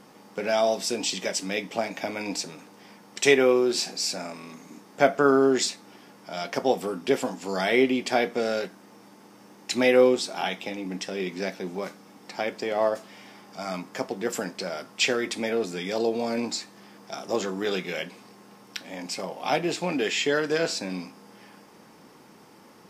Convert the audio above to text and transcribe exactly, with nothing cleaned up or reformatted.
But now all of a sudden she's got some eggplant coming, some potatoes, some peppers, a couple of her different variety type of tomatoes. I can't even tell you exactly what type they are. A um, couple different uh, cherry tomatoes, the yellow ones. Uh, those are really good. And so I just wanted to share this and